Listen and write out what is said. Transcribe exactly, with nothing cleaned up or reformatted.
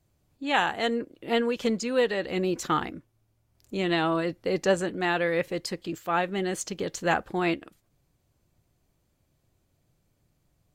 Yeah, and and we can do it at any time. You know, it, it doesn't matter if it took you five minutes to get to that point.